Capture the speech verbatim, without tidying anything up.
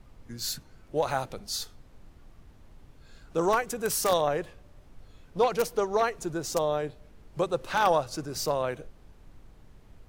is what happens. The right to decide, not just the right to decide, but the power to decide